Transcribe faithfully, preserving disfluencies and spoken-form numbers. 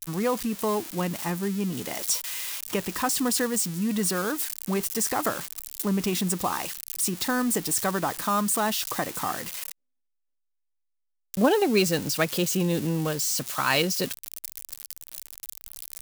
Real people whenever you need it. Get the customer service you deserve with Discover. Limitations apply. See terms at discover.com slash credit card. One of the reasons why Casey Newton was surprised at